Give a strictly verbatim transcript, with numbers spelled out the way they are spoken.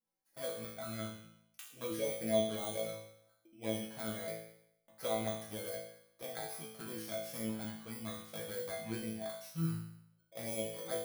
um, maybe open up a lot of, you know, kind of drawn up together, they actually produce that same kind of green light flavor that Ruby has. Mm. And like